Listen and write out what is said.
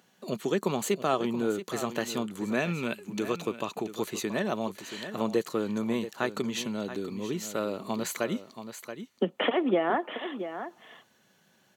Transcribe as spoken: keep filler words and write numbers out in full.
On pourrait commencer On par pourrait une commencer présentation par une de vous-même, de, de votre parcours de professionnel, votre avant, professionnel avant d'être nommé High, High Commissioner de Maurice euh, en Australie. En Australie. Très bien, très bien.